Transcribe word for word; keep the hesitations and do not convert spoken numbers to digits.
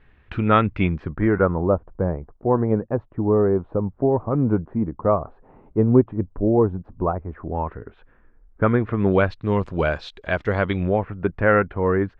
Tunantins appeared on the left bank, forming an estuary of some four hundred feet across, in which it pours its blackish waters. Coming from the west-northwest, after having watered the territories